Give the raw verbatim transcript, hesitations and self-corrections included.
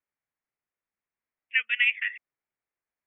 ربنا يخليك.